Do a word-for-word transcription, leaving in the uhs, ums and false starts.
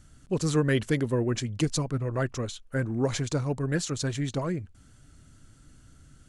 What does her maid think of her when she gets up in her nightdress and rushes to help her mistress as she's dying?